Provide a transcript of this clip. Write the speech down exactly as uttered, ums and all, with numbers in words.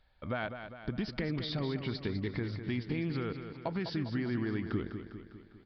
that, that this game was so interesting because these themes are obviously really, really good.